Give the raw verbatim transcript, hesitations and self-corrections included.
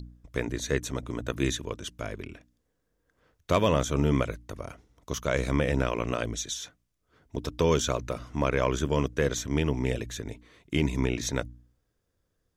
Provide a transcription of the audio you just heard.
Pentin seitsemänkymmentäviisivuotispäiville. Tavallaan se on ymmärrettävää, koska eihän me enää olla naimisissa. Mutta toisaalta Maria olisi voinut tehdä sen minun mielikseni inhimillisenä